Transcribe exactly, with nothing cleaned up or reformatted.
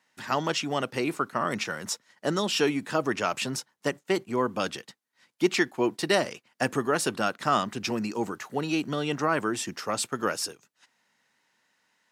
how much you want to pay for car insurance, and they'll show you coverage options that fit your budget. Get your quote today at Progressive dot com to join the over twenty-eight million drivers who trust Progressive.